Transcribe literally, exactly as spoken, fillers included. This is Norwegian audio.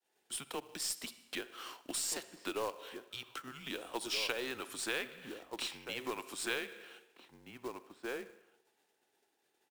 Hvis du tar bestikket og setter det i pulje, altså skjeiene for seg, knivene for seg, knivene for seg,